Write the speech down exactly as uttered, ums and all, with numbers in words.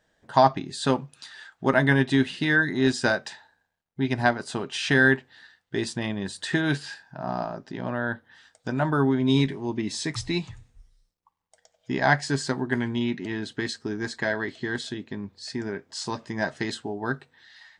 copies. So what I'm going to do here is that we can have it so it's shared. Base name is tooth. Uh, the owner, the number we need will be sixty. The axis that we're going to need is basically this guy right here, so you can see that it, selecting that face will work.